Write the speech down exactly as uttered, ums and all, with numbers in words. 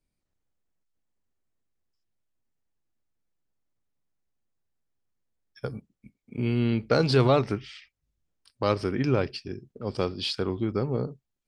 Ya, hmm, bence vardır. Vardır illa ki o tarz işler oluyordu ama